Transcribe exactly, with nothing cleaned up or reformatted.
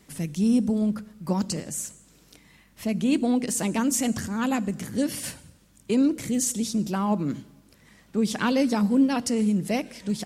Vergebung Gottes. Vergebung ist ein ganz zentraler Begriff im christlichen Glauben. Durch alle Jahrhunderte hinweg, durch